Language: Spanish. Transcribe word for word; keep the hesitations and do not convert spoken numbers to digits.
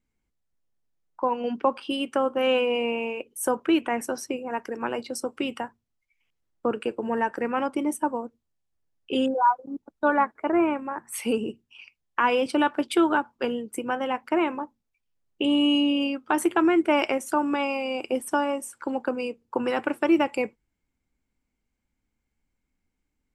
con un poquito de sopita, eso sí, a la crema le echo sopita, porque como la crema no tiene sabor, y ahí echo la crema, sí, ahí echo la pechuga encima de la crema, y básicamente eso me, eso es como que mi comida preferida, que